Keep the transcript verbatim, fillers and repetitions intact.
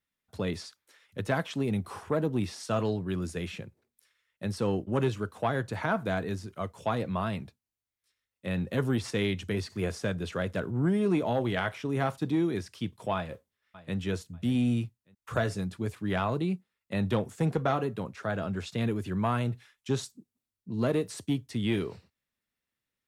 place. It's actually an incredibly subtle realization. And so what is required to have that is a quiet mind. And every sage basically has said this, right? That really all we actually have to do is keep quiet and just be present with reality, and don't think about it. Don't try to understand it with your mind. Just let it speak to you.